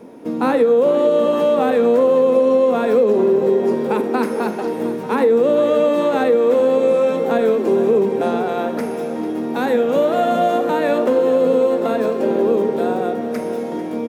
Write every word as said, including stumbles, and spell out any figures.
Ayo, ayo, ayo. Ayo, ayo, ayo. Ayo.